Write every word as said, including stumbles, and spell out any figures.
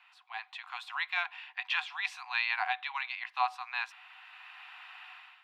went to Costa Rica, and just recently, and I do want to get your thoughts on this,